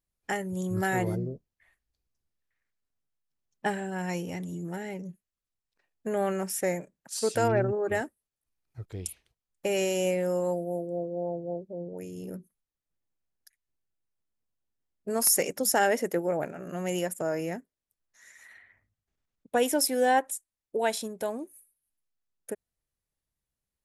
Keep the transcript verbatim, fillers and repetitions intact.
No sé, o Animal. algo. Ay, animal. No, no sé. Fruta o Cinco. verdura. Ok. Eh, uy, no sé, tú sabes, se te ocurre, bueno, no me digas todavía. País o ciudad, Washington.